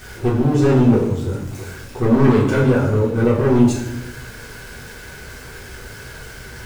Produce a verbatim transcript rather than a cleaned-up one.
Buselinosa, comune italiano della provincia